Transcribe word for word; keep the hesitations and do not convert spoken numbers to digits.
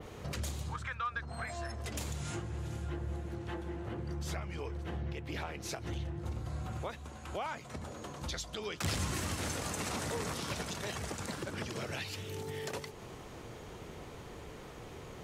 Busquen dónde cubrirse. Samuel, get behind something. What? Why? Just do it. Oh, shit. Are you all right?